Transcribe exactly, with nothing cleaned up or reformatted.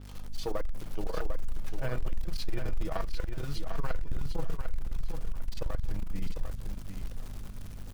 select the door, select the door, and we can see that the oxide is correct, is correct, selecting the, selecting the